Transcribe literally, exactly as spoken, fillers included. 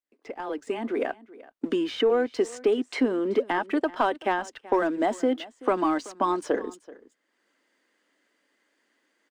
to Alexandria. Be sure to stay tuned after the podcast for a message from our sponsors.